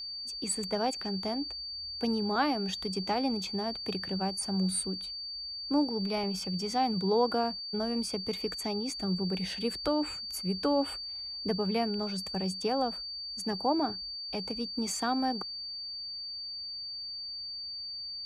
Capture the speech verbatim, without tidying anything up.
и создавать контент, понимаем, что детали начинают перекрывать саму суть. Мы углубляемся в дизайн блога, становимся перфекционистом в выборе шрифтов, цветов, добавляем множество разделов. Знакомо? Это ведь не самое главное.